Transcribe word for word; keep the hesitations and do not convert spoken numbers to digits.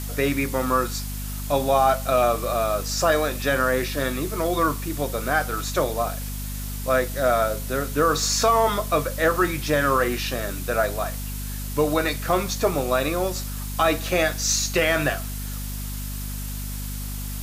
baby boomers, a lot of uh, silent generation, even older people than that that are still alive. Like, uh, there, there are some of every generation that I like. But when it comes to millennials, I can't stand them.